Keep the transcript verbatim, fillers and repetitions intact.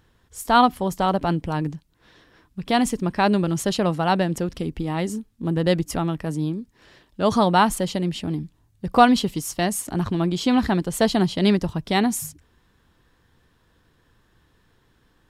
Startup for Startup Unplugged. בכנס התמקדנו בנושא של הובלה באמצעות קיי פי איז, מדדי ביצוע מרכזיים, לאורך ארבעה סשנים שונים. לכל מי שפספס, אנחנו מגישים לכם את הסשן השני מתוך הכנס,